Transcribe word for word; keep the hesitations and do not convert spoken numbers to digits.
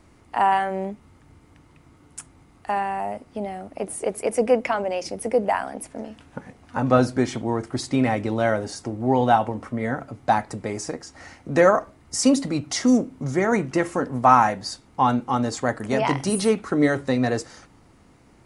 Um, uh, you know, it's, it's, it's a good combination. It's a good balance for me. All right. I'm Buzz Bishop. We're with Christina Aguilera. This is the world album premiere of Back to Basics. There seems to be two very different vibes on, on this record. You have yes. the D J Premier thing that is